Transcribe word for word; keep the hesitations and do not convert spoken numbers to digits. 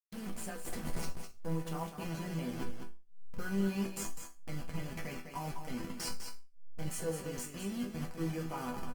substance from which all things are made, permeates and penetrates all things, and so it is in and through your body.